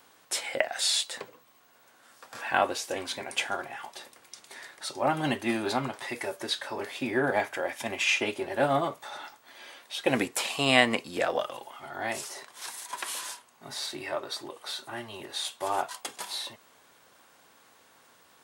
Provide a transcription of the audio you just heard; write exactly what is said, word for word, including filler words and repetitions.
test of how this thing's going to turn out. So what I'm going to do is I'm going to pick up this color here after I finish shaking it up. It's going to be tan yellow. Alright. Let's see how this looks. I need a spot. Let's see.